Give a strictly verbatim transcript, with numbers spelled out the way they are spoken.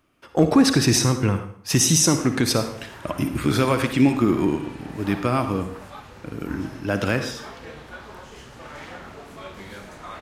En quoi est-ce que c'est simple ? C'est si simple que ça ? Alors, il faut savoir effectivement qu'au au départ, euh, l'adresse